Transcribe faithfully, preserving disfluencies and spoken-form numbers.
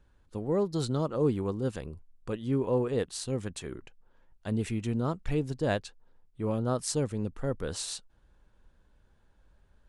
The world does not owe you a living, but you owe it servitude. And if you do not pay the debt, you are not serving the purpose